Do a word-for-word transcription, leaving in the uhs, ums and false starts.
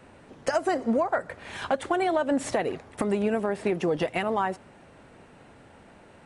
doesn't work. A twenty eleven study from the University of Georgia analyzed